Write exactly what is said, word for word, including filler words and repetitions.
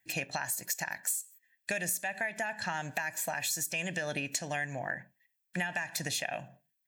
K plastics tax. Go to specart.com backslash sustainability to learn more. Now back to the show.